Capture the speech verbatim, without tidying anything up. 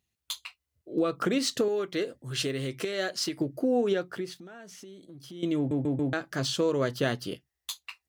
Wakristo wote husherehekea sikukuu ya Krismasi nchini Uganda kasoro wachache.